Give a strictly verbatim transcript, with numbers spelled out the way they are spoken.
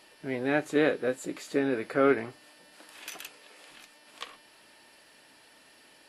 I mean, that's it. That's the extent of the coating.